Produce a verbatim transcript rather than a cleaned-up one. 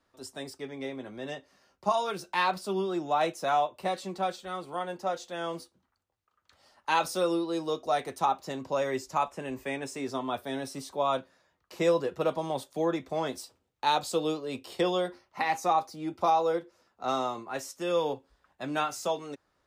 this Thanksgiving game in a minute. Pollard's absolutely lights out, catching touchdowns, running touchdowns. Absolutely looked like a top ten player. He's top ten in fantasy. He's on my fantasy squad. Killed it. Put up almost forty points. Absolutely killer. Hats off to you, Pollard. Um, I still am not sold on the